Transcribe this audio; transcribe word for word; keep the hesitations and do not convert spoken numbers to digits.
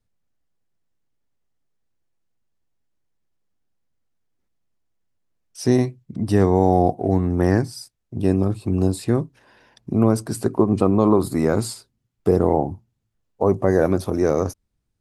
Sí, llevo un mes yendo al gimnasio. No es que esté contando los días, pero hoy pagué la mensualidad.